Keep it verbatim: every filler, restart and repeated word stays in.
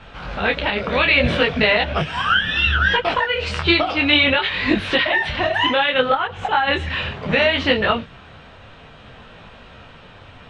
Okay, Freudian slip there. A college student in the United States has made a life-size version of